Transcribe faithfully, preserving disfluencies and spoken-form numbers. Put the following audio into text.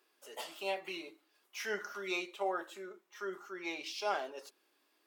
You can't be true creator to true creation. It's